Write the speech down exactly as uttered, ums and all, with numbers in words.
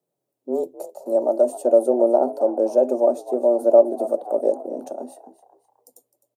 Nikt nie ma dość rozumu na to, by rzecz właściwą zrobić w odpowiednim czasie.